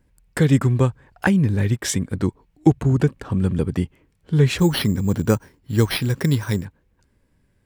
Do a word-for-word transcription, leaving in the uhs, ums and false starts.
ꯀꯔꯤꯒꯨꯝꯕ ꯑꯩꯅ ꯂꯥꯏꯔꯤꯛꯁꯤꯡ ꯑꯗꯨ ꯎꯄꯨꯗ ꯊꯝꯂꯝꯂꯕꯗꯤ ꯂꯩꯁꯧꯁꯤꯡꯅ ꯃꯗꯨꯗ ꯌꯧꯁꯤꯜꯂꯛꯀꯅꯤ ꯍꯥꯏꯅ꯫